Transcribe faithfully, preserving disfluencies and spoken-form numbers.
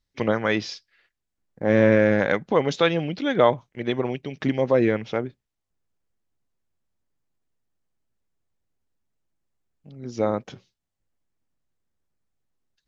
né? Mas, é, pô, é uma historinha muito legal. Me lembra muito um clima havaiano, sabe? Exato.